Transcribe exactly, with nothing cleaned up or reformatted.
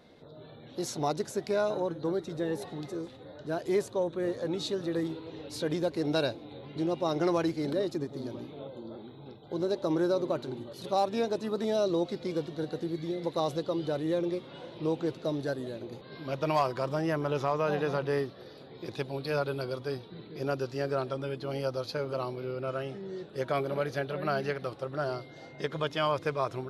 ਇਹ ਸਮਾਜਿਕ ਸਿੱਖਿਆ ਔਰ ਦੋਵੇਂ ਚੀਜ਼ਾਂ ਇਸ ਸਕੂਲ 'ਚ ਜਾਂ ਇਹ ਸਕੋਪ ਇਨੀਸ਼ੀਅਲ ਜਿਹੜੀ ਸਟੱਡੀ ਦਾ ਕੇਂਦਰ ਹੈ ਜਿਹਨੂੰ ਆਪਾਂ ਆਂਗਣਵਾੜੀ ਕਹਿੰਦੇ ਹਾਂ ਇਹ 'ਚ ਦਿੱਤੀ ਜਾਂਦੀ ਉਹਨਾਂ ਦੇ ਕਮਰੇ ਦਾ ਉਦਘਾਟਨ ਕੀਤਾ। ਸਰਕਾਰ ਦੀਆਂ ਗਤੀਵਿਧੀਆਂ ਲੋਕ ਹਿੱਤੀ ਗਤੀਵਿਧੀਆਂ ਵਿਕਾਸ ਦੇ ਕੰਮ ਜਾਰੀ ਰਹਿਣਗੇ, ਲੋਕ ਹਿੱਤ ਕੰਮ ਜਾਰੀ ਰਹਿਣਗੇ। ਮੈਂ ਧੰਨਵਾਦ ਕਰਦਾ ਜੀ ਐਮ ਐਲ ਏ ਸਾਹਿਬ ਦਾ ਜਿਹੜੇ ਸਾਡੇ ਇੱਥੇ ਪਹੁੰਚੇ ਸਾਡੇ ਨਗਰ ਤੇ ਇਹਨਾਂ ਦਿੱਤੀਆਂ ਗ੍ਰਾਂਟਾਂ ਦੇ ਵਿੱਚੋਂ ਅਸੀਂ ਆਦਰਸ਼ ਗ੍ਰਾਮ ਯੋਜਨਾ ਰਾਹੀਂ ਇੱਕ ਆਂਗਣਵਾੜੀ ਸੈਂਟਰ ਬਣਾਇਆ ਜੀ, ਇੱਕ ਦਫ਼ਤਰ ਬਣਾਇਆ, ਇੱਕ ਬੱਚਿਆਂ ਵਾਸਤੇ ਬਾਥਰੂਮ